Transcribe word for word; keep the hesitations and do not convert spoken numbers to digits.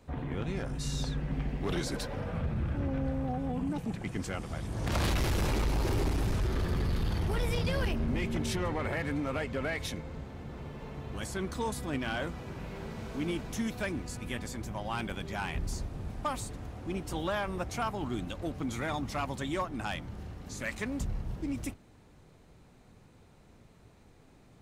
Curious. What is it? Oh, nothing to be concerned about. What is he doing? Making sure we're headed in the right direction. Listen closely now. We need two things to get us into the land of the Giants. First, we need to learn the travel rune that opens realm travel to Jotunheim. Second, we need to